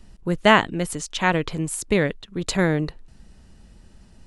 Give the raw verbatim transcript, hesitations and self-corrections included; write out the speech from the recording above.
With that, Missus Chatterton's spirit returned.